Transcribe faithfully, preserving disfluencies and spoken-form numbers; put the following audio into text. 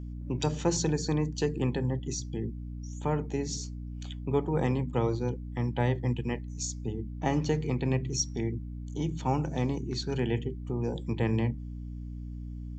The first solution is check internet speed. For this, go to any browser and type internet speed and check internet speed. If found any issue related to the internet,